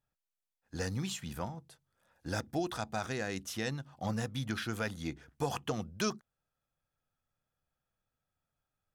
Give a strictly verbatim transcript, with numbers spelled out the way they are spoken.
La nuit suivante, l'apôtre apparaît à Étienne en habit de chevalier, portant deux